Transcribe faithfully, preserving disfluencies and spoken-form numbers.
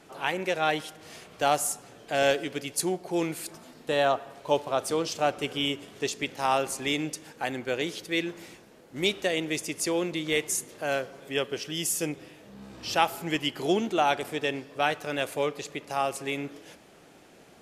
eingereicht, das äh, über die Zukunft der Kooperationsstrategie des Spitals Lindt einen Bericht will. Mit der Investition, die jetzt äh, wir beschließen, schaffen wir die Grundlage für den weiteren Erfolg des Spitals Lindt.